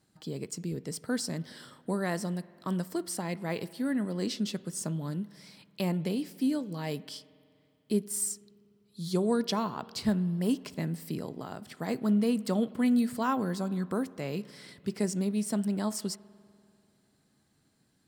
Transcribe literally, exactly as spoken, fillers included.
I get to be with this person. Whereas on the on the flip side, right, if you're in a relationship with someone and they feel like it's your job to make them feel loved, right? When they don't bring you flowers on your birthday because maybe something else was